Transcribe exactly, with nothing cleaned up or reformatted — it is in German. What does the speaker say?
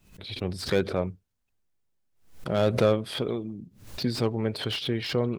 nicht nur das Geld haben. Äh, da, f- dieses Argument verstehe ich schon.